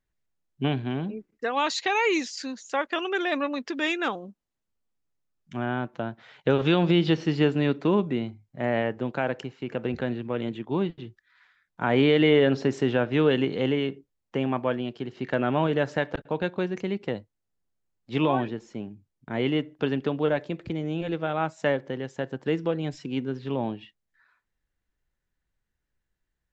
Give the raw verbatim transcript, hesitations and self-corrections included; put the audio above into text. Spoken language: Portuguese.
Uhum. Então acho que era isso, só que eu não me lembro muito bem não. Ah, tá. Eu vi um vídeo esses dias no YouTube, é, de um cara que fica brincando de bolinha de gude. Aí ele, eu não sei se você já viu, ele, ele tem uma bolinha que ele fica na mão, ele acerta qualquer coisa que ele quer, de Olha, longe, assim. Aí ele, por exemplo, tem um buraquinho pequenininho, ele vai lá, acerta, ele acerta três bolinhas seguidas de longe.